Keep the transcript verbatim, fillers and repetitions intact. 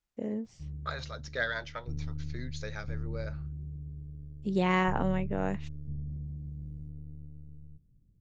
Yes. I just like to go around trying the different foods they have everywhere. Yeah, oh my gosh.